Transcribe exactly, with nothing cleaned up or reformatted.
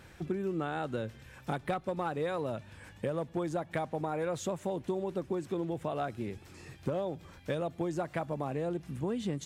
cumprindo nada. A capa amarela, ela pôs a capa amarela, só faltou uma outra coisa que eu não vou falar aqui. Então, ela pôs a capa amarela e... Oi, gente,